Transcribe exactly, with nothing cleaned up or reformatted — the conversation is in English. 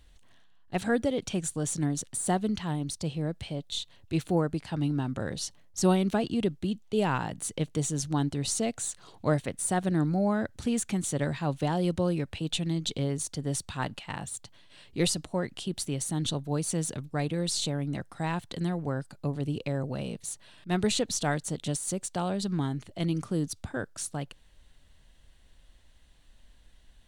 I've heard that it takes listeners seven times to hear a pitch before becoming members, so I invite you to beat the odds. If this is one through six, or if it's seven or more, please consider how valuable your patronage is to this podcast. Your support keeps the essential voices of writers sharing their craft and their work over the airwaves. Membership starts at just six dollars a month and includes perks like